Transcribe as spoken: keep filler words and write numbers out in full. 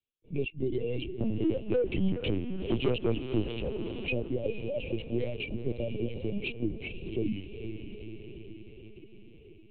This video is just a copyright.